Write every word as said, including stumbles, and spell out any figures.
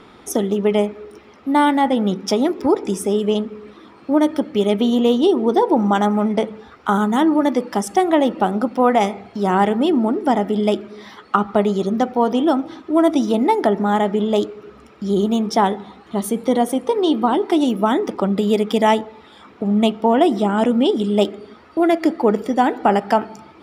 சொல்லிவிடு. நான் அதை நிச்சயம் பூர்த்தி செய்வேன். உனக்கு பிறவியிலேயே உதவும் மனமுண்டு. ஆனால் உனது கஷ்டங்களை பங்கு போட யாருமே முன் வரவில்லை. அப்படி இருந்த போதிலும் உனது எண்ணங்கள் மாறவில்லை. ஏனென்றால் ரசித்து ரசித்து நீ வாழ்க்கையை வாழ்ந்து கொண்டு இருக்கிறாய். உன்னை போல யாருமே இல்லை. உனக்கு கொடுத்துதான் பழக்கம்.